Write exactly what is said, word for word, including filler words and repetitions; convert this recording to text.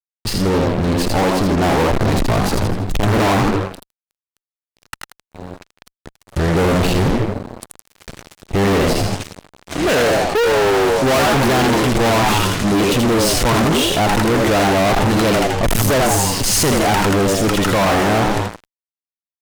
This is always always in the network when these talks, so turn it on. We're gonna go right here. Here it is. Water comes down and you wash bleach into a sponge after we're drying off, and then you get a fresh scent afterwards with your car, you know?